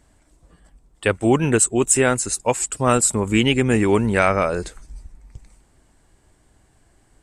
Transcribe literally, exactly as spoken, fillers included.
Der Boden des Ozeans ist oftmals nur wenige Millionen Jahre alt.